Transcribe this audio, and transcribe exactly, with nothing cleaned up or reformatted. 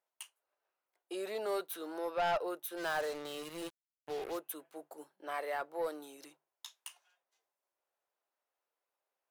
Iri na otu mụbaa otu narị na iri bụ otu puku, narị abụọ na iri.